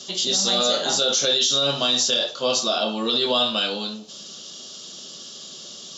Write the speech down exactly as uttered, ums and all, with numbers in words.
it's a mindset, it's a traditional mindset cause like I would really want my own